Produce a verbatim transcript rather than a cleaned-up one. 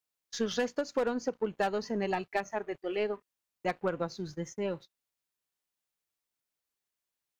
Sus restos fueron sepultados en el Alcázar de Toledo, de acuerdo a sus deseos.